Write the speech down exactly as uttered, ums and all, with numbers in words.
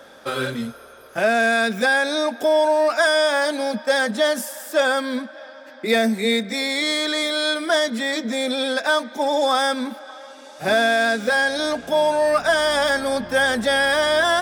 هذا القرآن تجسم يهدي للمجد الأقوم. هذا القرآن تجسم